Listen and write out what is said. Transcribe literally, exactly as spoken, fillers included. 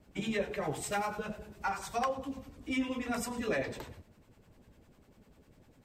via, calçada, asfalto e iluminação de L E D.